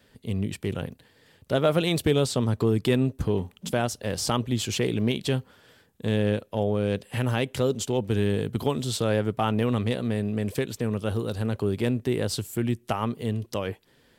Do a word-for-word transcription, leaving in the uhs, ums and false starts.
en ny spiller ind. Der er i hvert fald en spiller, som har gået igen på tværs af samtlige sociale medier, øh, og øh, han har ikke krævet den store begrundelse, så jeg vil bare nævne ham her med en, med en fællesnævner, der hedder, at han har gået igen. Det er selvfølgelig Darm N. Døj.